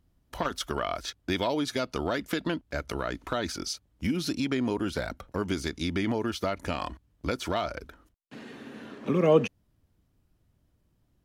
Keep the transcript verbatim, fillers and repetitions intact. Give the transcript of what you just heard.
Parts Garage. They've always got the right fitment at the right prices. Use the eBay Motors app or visit ebay motors dot com. Let's ride. Allora oggi